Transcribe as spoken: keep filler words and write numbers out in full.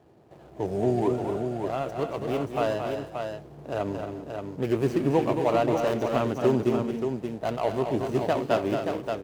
Oh, ja, es wird auf jeden Fall ähm, ähm, eine gewisse Übung erforderlich sein, dass man mit so einem Ding dann auch wirklich sicher unterwegs ist.